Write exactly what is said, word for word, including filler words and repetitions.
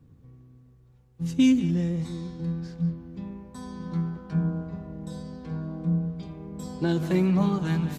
Feelings, nothing more than